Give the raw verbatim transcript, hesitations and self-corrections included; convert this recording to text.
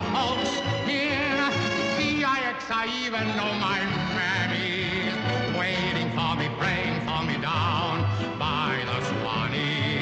Folks in V I X, I even know my Mammy, waiting for me, praying for me down by the Swanee.